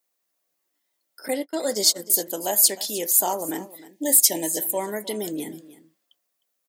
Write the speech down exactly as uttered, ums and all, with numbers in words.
Critical editions of the Lesser Key of Solomon list him as a former dominion.